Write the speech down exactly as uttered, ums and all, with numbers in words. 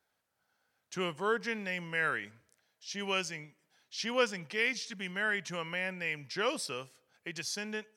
to a virgin named Mary. She was, in, she was engaged to be married to a man named Joseph, a descendant